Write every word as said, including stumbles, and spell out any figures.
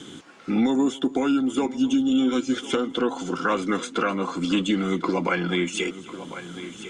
Мы выступаем за объединение таких центров в разных странах в единую глобальную сеть.